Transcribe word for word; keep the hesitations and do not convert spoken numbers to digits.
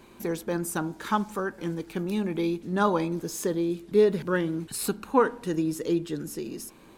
There's been some comfort in the community knowing the city did bring support to these agencies.